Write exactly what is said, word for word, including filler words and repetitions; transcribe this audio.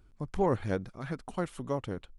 My poor head, I had quite forgot it.